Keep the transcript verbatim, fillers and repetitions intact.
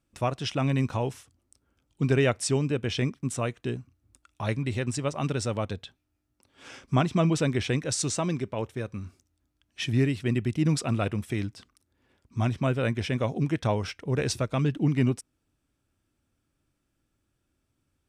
Warteschlangen in Kauf und die Reaktion der Beschenkten zeigte, eigentlich hätten sie was anderes erwartet. Manchmal muss ein Geschenk erst zusammengebaut werden. Schwierig, wenn die Bedienungsanleitung fehlt. Manchmal wird ein Geschenk auch umgetauscht oder es vergammelt ungenutzt.